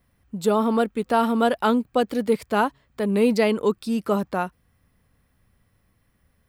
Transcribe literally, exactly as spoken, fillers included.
जँ हमर पिता हमर अङ्कपत्र देखताह तऽ नहि जानि ओ की कहताह।